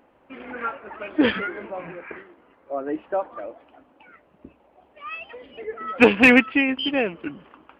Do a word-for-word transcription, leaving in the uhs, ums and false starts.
Oh, they stopped though. They were chasing him.